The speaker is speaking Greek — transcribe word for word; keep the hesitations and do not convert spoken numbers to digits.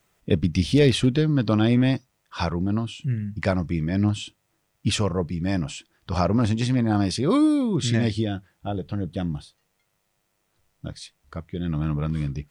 Επιτυχία ισούται με το να είμαι χαρούμενος, mm. ικανοποιημένος, ισορροπημένος. Το χαρούμενος δεν σημαίνει να είμαι εσύ, ου, συνέχεια, ναι. Α, λεπτόν για πιάν μας. Εντάξει, κάποιον ενωμένο πράγμα γιατί.